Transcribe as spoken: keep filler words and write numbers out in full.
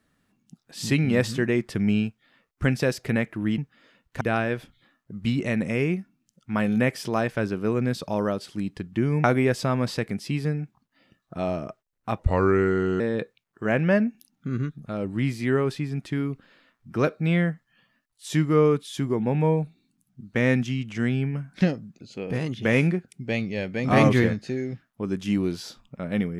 Sing mm-hmm. Yesterday to Me, Princess Connect Read, Dive, B N A, My Next Life as a Villainess, All Routes Lead to Doom, Kaguya-sama Second Season, uh, Appare Ranmen, mm-hmm. uh, ReZero Season two, Gleipnir, Tsugo Tsugomomo, Banji Dream, so Banji. Bang? Bang, yeah, Bang, Bang oh, Dream okay. two. Well, the G was, uh, anyway.